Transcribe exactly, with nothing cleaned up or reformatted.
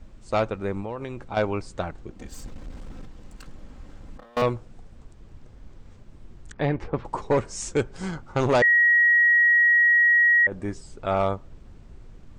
Saturday morning I will start with this. Um, and of course, unlike this uh,